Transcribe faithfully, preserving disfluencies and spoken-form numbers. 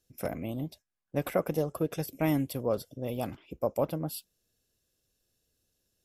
For a minute, the crocodile quickly sprang toward the young hippopotamus.